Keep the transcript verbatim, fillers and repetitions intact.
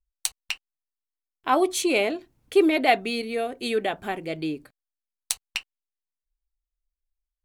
Auchiel kimedo abiriyo iyudo apar gadek.